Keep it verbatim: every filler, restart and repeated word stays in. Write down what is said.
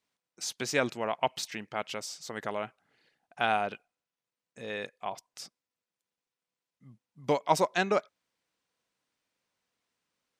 speciellt våra upstream patches som vi kallar det, är eh, att bo, alltså ändå